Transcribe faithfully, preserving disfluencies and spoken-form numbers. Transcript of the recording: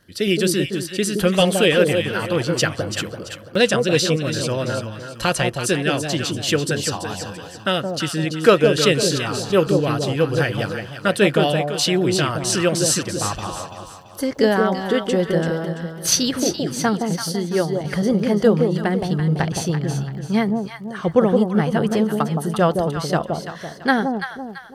这题就是其实囤房税 二点零 啊都已经讲很久了，我在讲这个新闻的时候呢，它才正要进行修正草案。那其实各个县市啊、六都啊，其实都不太一样。那最高七户以上适用是 四点八趴。这个啊，我就觉得七户以上才适用、欸，可是你看，对我们一般平民百姓啊，你看好不容易买到一间房子就要投效了，那